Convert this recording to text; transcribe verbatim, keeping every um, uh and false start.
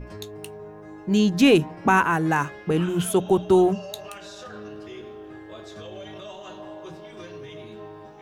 Niger pa ààlà pẹ̀lú Sokoto.